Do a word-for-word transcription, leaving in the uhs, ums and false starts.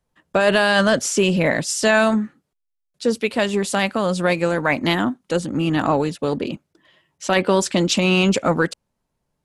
But uh, let's see here. So just because your cycle is regular right now doesn't mean it always will be. Cycles can change over time.